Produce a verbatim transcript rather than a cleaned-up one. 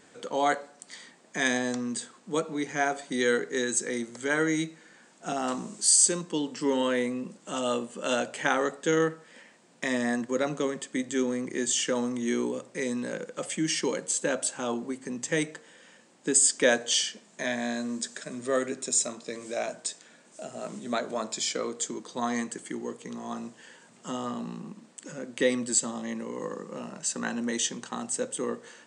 art, and what we have here is a very um, simple drawing of a character, and what I'm going to be doing is showing you in a, a few short steps how we can take this sketch and convert it to something that um, you might want to show to a client if you're working on um, uh, game design or uh, some animation concepts, or